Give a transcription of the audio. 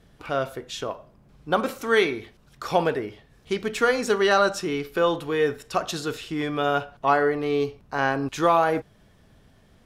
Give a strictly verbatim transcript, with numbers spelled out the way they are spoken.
Perfect shot. Number three, comedy. He portrays a reality filled with touches of humor, irony, and dry